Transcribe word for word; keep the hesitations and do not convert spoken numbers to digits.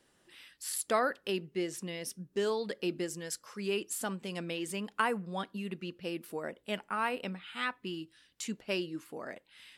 Start a business, build a business, create something amazing. I want you to be paid for it, and I am happy to pay you for it.